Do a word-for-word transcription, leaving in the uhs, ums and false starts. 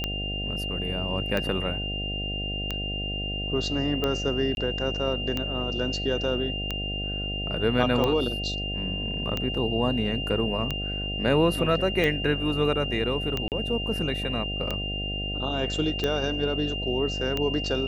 बस बढ़िया। और क्या चल रहा है? कुछ नहीं, बस अभी बैठा था, डिनर लंच किया था अभी। अरे मैंने आपका वो हुआ लंच? हम्म, अभी तो हुआ नहीं है, करूँगा। मैं वो सुना ओके। था कि इंटरव्यूज वगैरह दे रहे हो, फिर हुआ जॉब का सिलेक्शन आपका? हाँ, एक्चुअली क्या है, मेरा भी जो कोर्स है वो अभी चल